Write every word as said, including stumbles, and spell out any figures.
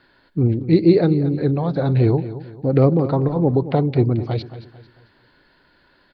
Ừ, ý ý anh em nói thì anh hiểu, mà đỡ mà câu nói một bức tranh thì mình phải